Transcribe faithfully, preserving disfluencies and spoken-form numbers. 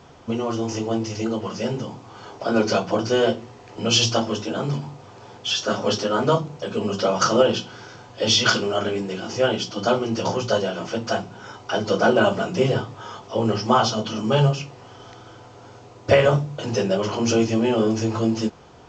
Mínimos de un cincuenta y cinco por ciento, cuando el transporte no se está cuestionando. Se está cuestionando el que unos trabajadores exigen unas reivindicaciones totalmente justas ya que afectan al total de la plantilla, a unos más, a otros menos, pero entendemos que un servicio mínimo de un cincuenta